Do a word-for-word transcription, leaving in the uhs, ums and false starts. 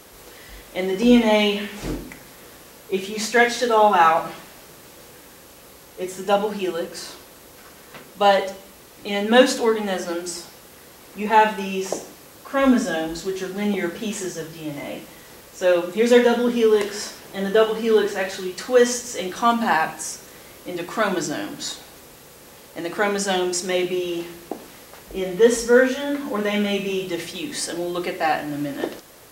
And the D N A, if you stretched it all out, it's the double helix. But in most organisms, you have these chromosomes, which are linear pieces of D N A. So here's our double helix, and the double helix actually twists and compacts into chromosomes. And the chromosomes may be in this version, or they may be diffuse, and we'll look at that in a minute.